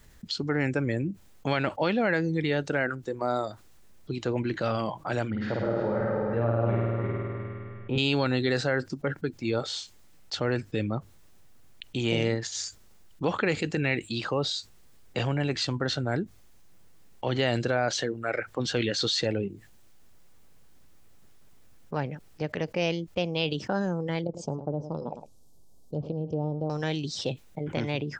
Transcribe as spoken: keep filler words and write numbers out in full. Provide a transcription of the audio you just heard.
Súper bien también. Bueno, hoy la verdad que quería traer un tema un poquito complicado a la mesa para poder debatir. Y bueno, y quería saber tus perspectivas sobre el tema. Y es, ¿vos crees que tener hijos es una elección personal o ya entra a ser una responsabilidad social hoy día? Bueno, yo creo que el tener hijos es una elección personal. Definitivamente uno elige el Ujú. tener hijos.